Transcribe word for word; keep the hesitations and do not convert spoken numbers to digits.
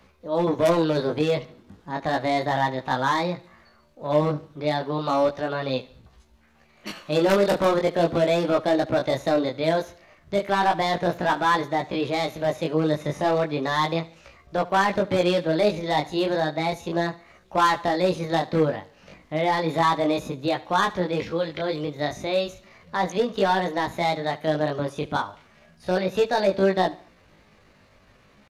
ou vão nos ouvir através da Rádio Atalaia ou de alguma outra maneira. Em nome do povo de Camporém, invocando a proteção de Deus, declaro abertos os trabalhos da trigésima segunda sessão ordinária do quarto período legislativo da décima quarta legislatura, realizada nesse dia quatro de julho de dois mil e dezesseis, às vinte horas, na sede da Câmara Municipal. Solicito a leitura da